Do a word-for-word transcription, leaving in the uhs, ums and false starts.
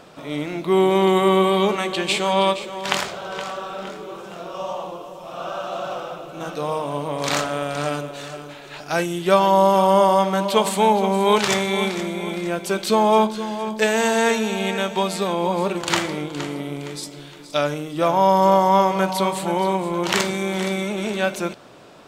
این گونه که شد ندارد ایام طفولیت تو عین بزرگیست ایام طفولیت